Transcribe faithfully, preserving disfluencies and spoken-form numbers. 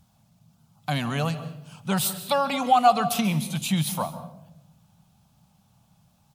I mean, really? There's thirty-one other teams to choose from.